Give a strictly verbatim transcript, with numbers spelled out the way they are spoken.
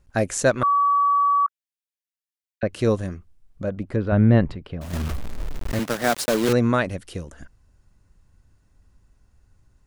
I accept my... I killed him, but because I meant to kill him. And perhaps I really might have killed him.